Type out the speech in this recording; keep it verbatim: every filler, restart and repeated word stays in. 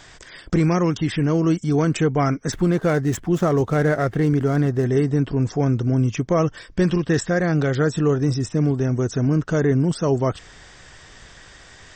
Primarul Chișinăului, Ion Ceban, spune că a dispus alocarea a trei milioane de lei dintr-un fond municipal pentru testarea angajaților din sistemul de învățământ care nu s-au vaccinat.